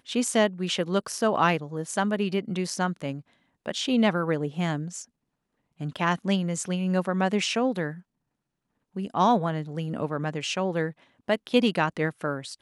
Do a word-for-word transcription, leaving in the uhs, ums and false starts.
She said we should look so idle if somebody didn't do something, but she never really hems. And Kathleen is leaning over Mother's shoulder. We all wanted to lean over Mother's shoulder, but Kitty got there first.